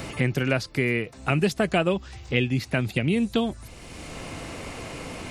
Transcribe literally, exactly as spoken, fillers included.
entre las que han destacado el distanciamiento